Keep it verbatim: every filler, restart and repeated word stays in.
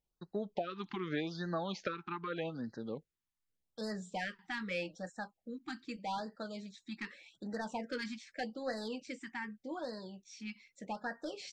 culpado por vezes de não estar trabalhando, entendeu? Exatamente, essa culpa que dá quando a gente fica. Engraçado quando a gente fica doente, você tá doente, você tá com a